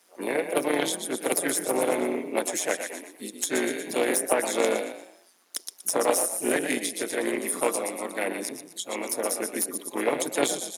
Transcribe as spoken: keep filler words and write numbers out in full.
Nie? Pracujesz, pracujesz z trenerem Maciusiakiem. I czy to jest tak, że coraz lepiej ci te treningi wchodzą w organizm? Czy one coraz lepiej skutkują? Czy też